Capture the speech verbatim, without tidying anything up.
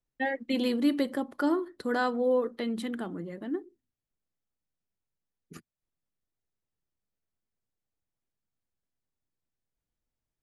Delivery pickup का थोड़ा वो टेंशन कम हो जाएगा ना।